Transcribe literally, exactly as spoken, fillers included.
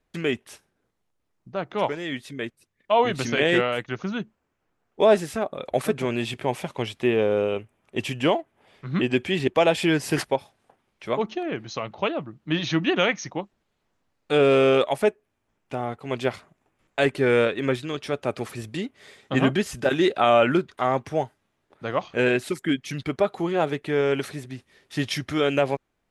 Ultimate. Tu D'accord. connais Ultimate? Ah oui, bah c'est avec, euh, Ultimate. avec le frisbee. Ouais, c'est ça. En fait, Ok. j'en ai, j'ai pu en faire quand j'étais euh, étudiant. Mhm. Et depuis, j'ai pas lâché le- ce sport. Tu vois? Ok, mais c'est incroyable. Mais j'ai oublié la règle, c'est quoi? Euh, en fait, t'as, comment dire? Avec, euh, imaginons, tu vois, t'as ton frisbee. Et le Uhum. but, c'est d'aller à, l'autre- à un point. D'accord. Euh, sauf que tu ne peux pas courir avec euh, le frisbee. Si tu peux un avantage.